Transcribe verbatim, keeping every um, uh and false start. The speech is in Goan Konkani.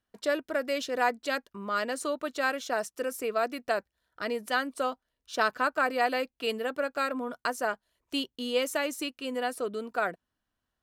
हिमाचल प्रदेश राज्यांत मानसोपचारशास्त्र सेवा दितात आनी जांचो शाखा कार्यालय केंद्र प्रकार म्हूण आसा तीं ईएसआयसी केंद्रां सोदून काड.